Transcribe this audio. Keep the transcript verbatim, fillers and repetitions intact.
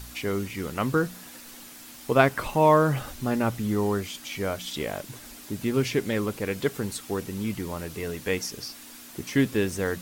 shows you a number. Well, that car might not be yours just yet. The dealership may look at a different score than you do on a daily basis. The truth is, there are